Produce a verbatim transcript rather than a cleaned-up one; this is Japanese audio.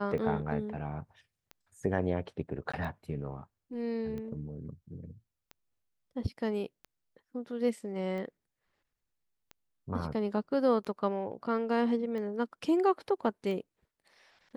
って考うんうん。えたら、さすがに飽きてくるかなっていうのはうあるとん。思いますね。確かに。本当ですね。確まあ、かに学童とかも考え始める。なんか見学とかって、